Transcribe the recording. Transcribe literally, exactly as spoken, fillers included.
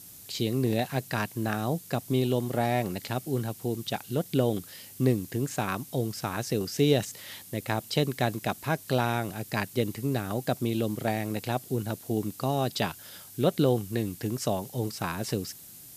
เฉียงเหนืออากาศหนาวกับมีลมแรงนะครับอุณหภูมิจะลดลง หนึ่งถึงสาม องศาเซลเซียสนะครับเช่นกันกับภาคกลางอากาศเย็นถึงหนาวกับมีลมแรงนะครับอุณหภูมิก็จะลดลง หนึ่งถึงสอง องศาเซลเซียส